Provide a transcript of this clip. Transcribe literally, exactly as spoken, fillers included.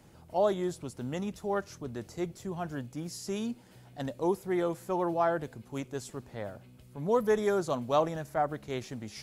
All I used was the mini torch with the TIG two hundred D C and the oh three oh filler wire to complete this repair. For more videos on welding and fabrication, be sure